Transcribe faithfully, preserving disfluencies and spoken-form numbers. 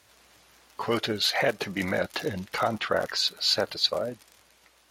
Quotas had to be met and contracts satisfied.